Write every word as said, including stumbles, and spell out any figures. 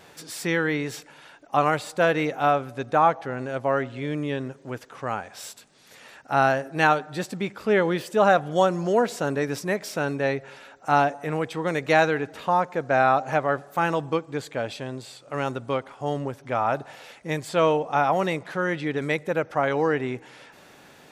series on our study of the doctrine of our union with Christ. Uh, now, just to be clear, we still have one more Sunday, this next Sunday, uh, in which we're going to gather to talk about, have our final book discussions around the book Home with God. And so uh, I want to encourage you to make that a priority.